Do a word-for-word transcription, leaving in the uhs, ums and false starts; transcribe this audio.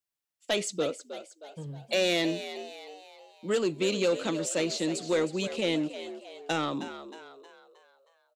Facebook, mm-hmm. and really video conversations where we can um,